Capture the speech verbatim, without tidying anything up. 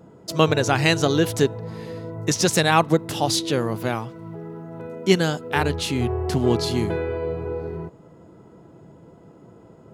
This moment as our hands are lifted, it's just an outward posture of our inner attitude towards you.